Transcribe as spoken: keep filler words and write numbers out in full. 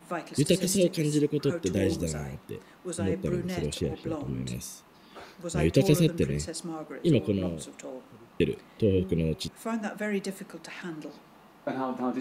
豊かさを感じることって大事だなって思ったので、それをシェアしたいと思います。まあ、豊かさってね、今この東北の地